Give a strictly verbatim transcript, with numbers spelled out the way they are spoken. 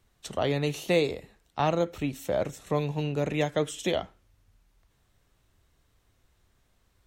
Troi yn ei lle ar y priffyrdd rhwng Hwngari ac Awstria.